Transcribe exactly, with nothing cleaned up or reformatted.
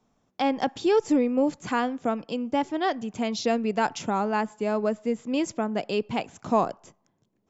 An appeal to remove Tan from indefinite detention without trial last year was dismissed from the apex court.